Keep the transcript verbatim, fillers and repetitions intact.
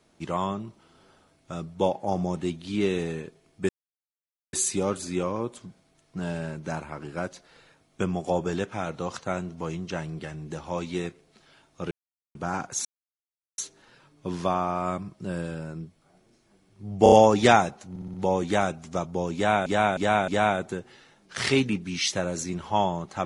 ایران با آمادگی بسیار زیاد در حقیقت به مقابله پرداختند با این جنگنده های بأس و باید باید و باید, باید خیلی بیشتر از اینها